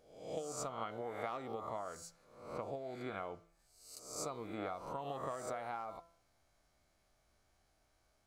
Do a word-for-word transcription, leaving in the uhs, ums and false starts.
hold some of my more valuable cards, to hold, you know, some of the uh, promo cards I have.